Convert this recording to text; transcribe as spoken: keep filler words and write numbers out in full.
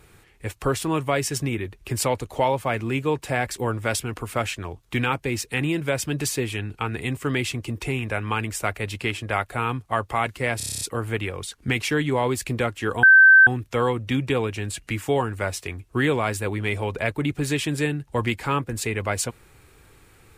If personal advice is needed, consult a qualified legal, tax, or investment professional. Do not base any investment decision on the information contained on mining stock education dot com, our podcasts, or videos. Make sure you always conduct your own own thorough due diligence before investing. Realize that we may hold equity positions in or be compensated by some